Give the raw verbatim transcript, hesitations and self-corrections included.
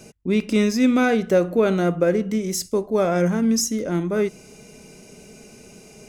Wiki nzima itakuwa na baridi isipokuwa Alhamisi ambayo